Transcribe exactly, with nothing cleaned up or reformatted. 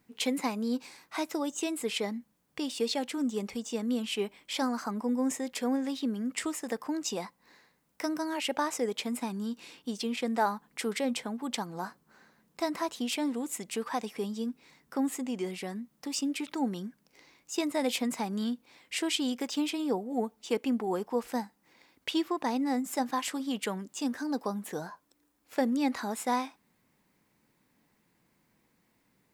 陈彩妮还作为尖子生，被学校重点推荐面试上了航空公司，成为了一名出色的空姐。刚刚二十八岁的陈彩妮已经升到主任乘务长了，但她提升如此之快的原因，公司里的人都心知肚明。现在的陈彩妮说是一个天生尤物也并不为过分，皮肤白嫩，散发出一种健康的光泽，粉面桃腮，